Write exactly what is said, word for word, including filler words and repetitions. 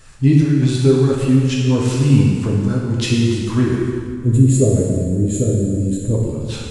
Neither is there refuge nor fleeing from that which he decreed. And he sighed when reciting these couplets.